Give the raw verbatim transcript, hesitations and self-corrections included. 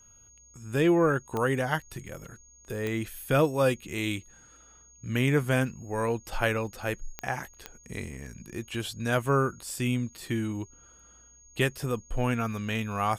they were a great act together. They felt like a main event world title type act, and it just never seemed to get to the point on the main ro-